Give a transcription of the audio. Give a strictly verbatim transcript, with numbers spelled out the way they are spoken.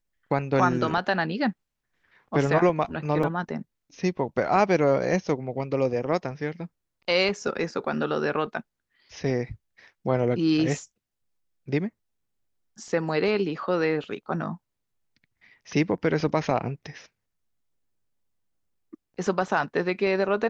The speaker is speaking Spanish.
Cuando Cuando el, matan a Negan. O pero no lo, sea, ma- no es no que lo lo, maten. sí, po, pe- ah, pero eso, como cuando lo derrotan, ¿cierto? Eso, eso, cuando lo derrotan. Sí, bueno, lo, Y es, s- dime. se muere el hijo de Rico, ¿no? Sí, pues, pero eso pasa antes. Eso pasa antes de que derroten